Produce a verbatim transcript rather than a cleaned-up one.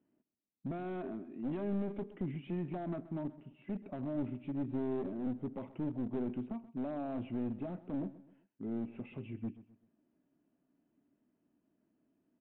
Ben, il y a une méthode que j'utilise là maintenant tout de suite. Avant, j'utilisais un peu partout Google et tout ça. Là, je vais directement euh, sur ChatGPT.